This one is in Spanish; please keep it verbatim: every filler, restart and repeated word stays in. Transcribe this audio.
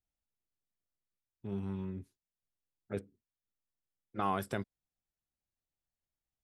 Mm, es- no, está en...